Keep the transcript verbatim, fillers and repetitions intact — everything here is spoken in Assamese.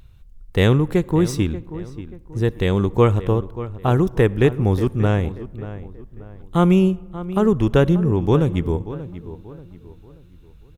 তেওঁলোকে কৈছিল যে তেওঁলোকৰ হাতত আৰু টেবলেট মজুত নাই। আমি আৰু দুটা দিন ৰ'ব লাগিব।